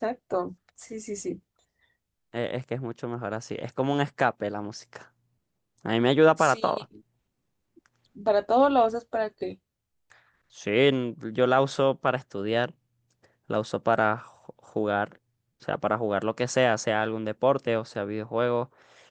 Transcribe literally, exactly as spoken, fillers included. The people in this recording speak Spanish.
Exacto. Sí, sí, sí. Eh, es que es mucho mejor así. Es como un escape la música. A mí me ayuda para todo. Sí, para todo lo usas para qué. Sí, n- yo la uso para estudiar, la uso para ju- jugar, o sea, para jugar lo que sea, sea algún deporte o sea videojuegos.